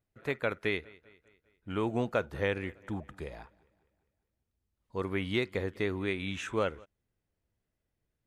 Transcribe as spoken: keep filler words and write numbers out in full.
करते करते लोगों का धैर्य टूट गया और वे ये कहते हुए ईश्वर